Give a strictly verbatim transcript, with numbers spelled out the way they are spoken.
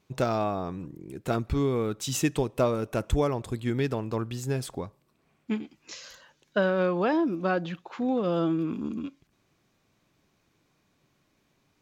t'as, t'as un peu tissé ton, ta, ta toile, entre guillemets, dans, dans le business, quoi. Mmh. Euh, ouais, bah du coup, euh,